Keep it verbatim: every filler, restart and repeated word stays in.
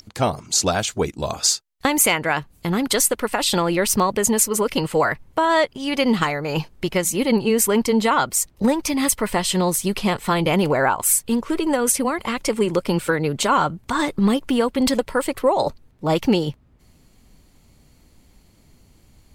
com slash weight loss. I'm Sandra, and I'm just the professional your small business was looking for. But you didn't hire me because you didn't use LinkedIn Jobs. LinkedIn has professionals you can't find anywhere else, including those who aren't actively looking for a new job, but might be open to the perfect role, like me.